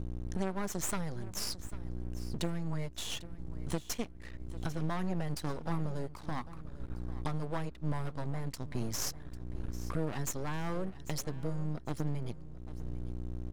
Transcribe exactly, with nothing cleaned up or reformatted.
There was a silence, during which the tick of the monumental ormolu clock on the white marble mantelpiece grew as loud as the boom of a minute.